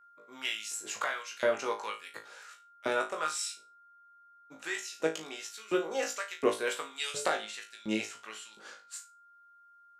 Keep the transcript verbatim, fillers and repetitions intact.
miejsc, szukają, szukają czegokolwiek. Natomiast wy jesteście w takim miejscu, że nie jest takie proste. Zresztą nie ostaliście w tym miejscu po prostu